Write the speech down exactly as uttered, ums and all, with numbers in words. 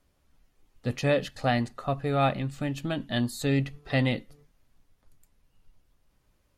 The church claimed copyright infringement and sued Pennant.